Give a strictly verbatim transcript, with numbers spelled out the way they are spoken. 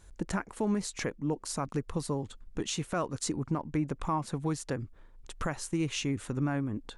The tactful Miss Tripp looked sadly puzzled, but she felt that it would not be the part of wisdom to press the issue for the moment.